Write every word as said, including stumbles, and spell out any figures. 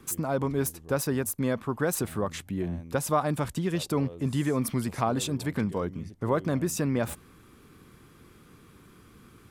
letzten Album ist, dass wir jetzt mehr Progressive Rock spielen. Das war einfach die Richtung, in die wir uns musikalisch entwickeln wollten. Wir wollten ein bisschen mehr